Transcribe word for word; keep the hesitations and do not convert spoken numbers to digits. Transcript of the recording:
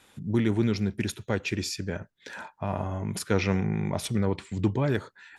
были вынуждены переступать через себя. Ам, скажем, особенно вот в Дубаях